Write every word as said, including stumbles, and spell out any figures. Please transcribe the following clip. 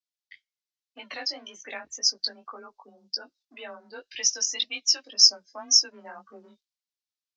Entrato in disgrazia sotto Niccolò quinto, Biondo prestò servizio presso Alfonso di Napoli.